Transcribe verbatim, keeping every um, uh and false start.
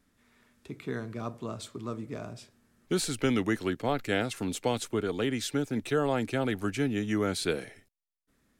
Take care and God bless. We love you guys. This has been the weekly podcast from Spotswood at Ladysmith in Caroline County, Virginia, U S A.